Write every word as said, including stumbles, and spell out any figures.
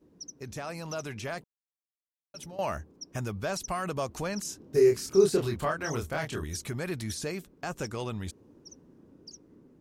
Italian leather jacket, much more. And the best part about Quince, they exclusively partner with factories committed to safe, ethical, and responsible